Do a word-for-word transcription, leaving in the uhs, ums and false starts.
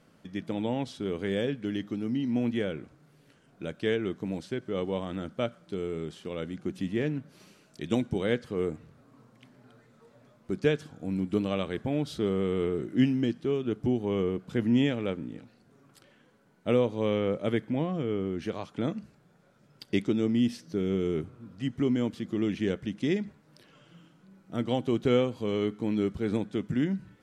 des tendances réelles de l'économie mondiale, laquelle, comme on sait, peut avoir un impact sur la vie quotidienne et donc pourrait être, peut-être, on nous donnera la réponse, une méthode pour prévenir l'avenir. Alors, avec moi, Gérard Klein, économiste diplômé en psychologie appliquée, un grand auteur qu'on ne présente plus,